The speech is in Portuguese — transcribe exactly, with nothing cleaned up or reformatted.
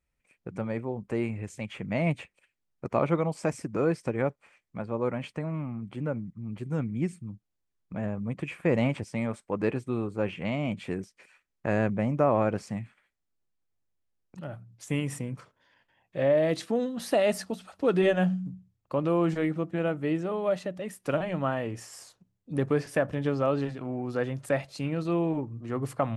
Eu também voltei recentemente. Eu tava jogando um C S dois, tá ligado? Mas Valorant tem um, dinam- um dinamismo é, muito diferente, assim, os poderes dos agentes. É bem da hora, assim. Ah, sim, sim. É tipo um C S com superpoder, né? Quando eu joguei pela primeira vez, eu achei até estranho, mas depois que você aprende a usar os, os agentes certinhos, o jogo fica